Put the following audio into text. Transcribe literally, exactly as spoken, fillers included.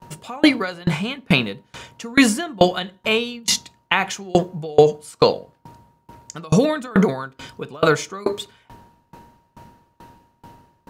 of polyresin hand-painted to resemble an aged actual bull skull. And the horns are adorned with leather stripes